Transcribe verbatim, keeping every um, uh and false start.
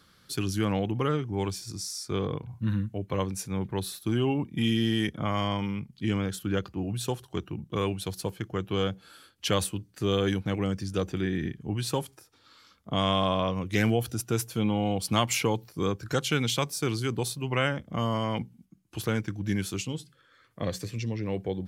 се развива много добре. Говоря си с mm-hmm. управници на въпроса студио и а, имаме студия като Ubisoft, което, а, Ubisoft София, което е част от един от най-големите издатели Ubisoft. Uh, GameLoft естествено, Snapshot, uh, така че нещата се развиват доста добре uh, последните години всъщност. Uh, естествено, че може и много по-добре.